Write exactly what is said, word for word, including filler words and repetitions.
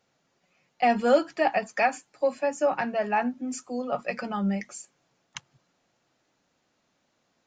Er wirkte als Gastprofessor an der London School of Economics.